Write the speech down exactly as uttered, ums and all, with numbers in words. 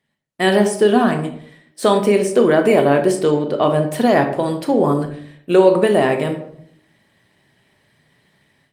En restaurang som till stora delar bestod av en träponton låg belägen